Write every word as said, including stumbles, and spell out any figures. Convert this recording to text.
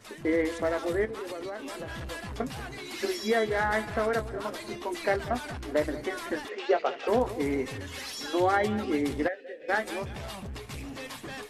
eh, para poder evaluar la situación. Hoy día ya a esta hora podemos ir con calma, la emergencia en sí ya pasó, eh, no hay eh, grandes daños.